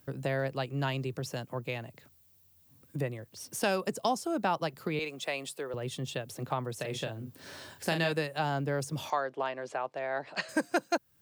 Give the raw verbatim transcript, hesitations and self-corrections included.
They're at like ninety percent organic vineyards. So it's also about like creating change through relationships and conversation. Because I know that um, there are some hardliners out there.